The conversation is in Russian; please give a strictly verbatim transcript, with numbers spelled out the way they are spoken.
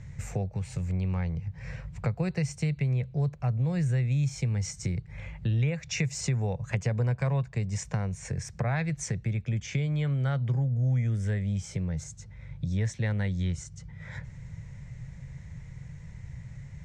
фокус внимания. В какой-то степени от одной зависимости легче всего, хотя бы на короткой дистанции, справиться переключением на другую зависимость, если она есть.